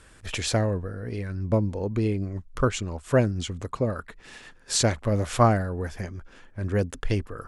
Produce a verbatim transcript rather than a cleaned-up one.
Mister Sowerberry and Bumble, being personal friends of the clerk, sat by the fire with him and read the paper.